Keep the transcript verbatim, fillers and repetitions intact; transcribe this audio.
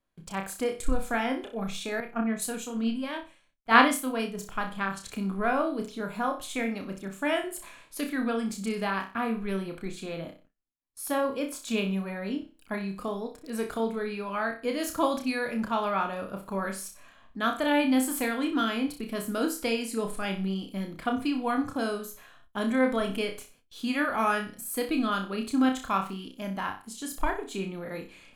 text it to a friend or share it on your social media. That is the way this podcast can grow, with your help sharing it with your friends. So if you're willing to do that, I really appreciate it. So it's January. Are you cold? Is it cold where you are? It is cold here in Colorado, of course. Not that I necessarily mind, because most days you'll find me in comfy warm clothes, under a blanket, heater on, sipping on way too much coffee, and that is just part of January.